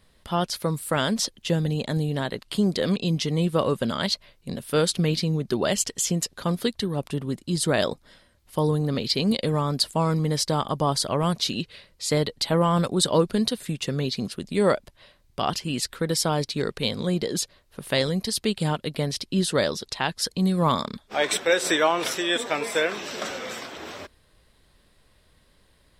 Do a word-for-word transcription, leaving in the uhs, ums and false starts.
Parts from France, Germany and the United Kingdom in Geneva overnight, in the first meeting with the West since conflict erupted with Israel. Following the meeting, Iran's Foreign Minister Abbas Araghchi said Tehran was open to future meetings with Europe, but he's criticised European leaders for failing to speak out against Israel's attacks in Iran. I express Iran's serious concern